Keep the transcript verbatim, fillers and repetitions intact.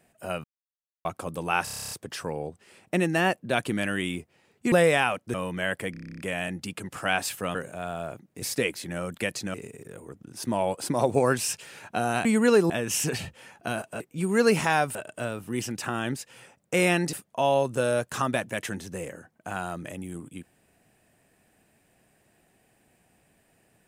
of uh, called The Last Patrol. And in that documentary, you lay out you know, America again, decompress from uh, mistakes, you know, get to know uh, small small wars. Uh, you really as uh, you really have of recent times, and all the combat veterans there, um, and you you.